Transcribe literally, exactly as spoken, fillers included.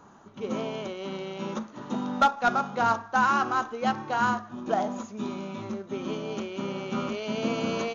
Babka, babka, ta matyjawka, bless nie wie.